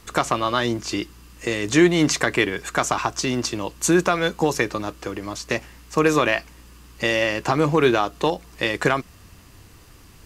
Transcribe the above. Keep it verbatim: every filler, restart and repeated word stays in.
深さななインチ、えー、じゅうにインチ×深さはちインチのツータム構成となっておりまして、それぞれ、えー、タムホルダーと、えー、クランプ